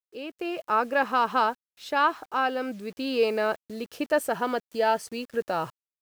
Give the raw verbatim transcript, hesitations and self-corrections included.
एते आग्रहाः शाह् आलम् द्वितीयेन लिखितसहमत्या स्वीकृताः।